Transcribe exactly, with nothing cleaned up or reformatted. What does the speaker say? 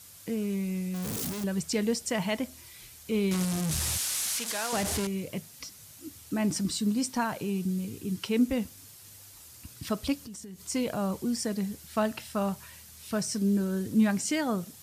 øh, eller hvis de har lyst til at have det. Øh, det gør jo, at, øh, at man som journalist har en, en kæmpe forpligtelse til at udsætte folk for, for sådan noget nuanceret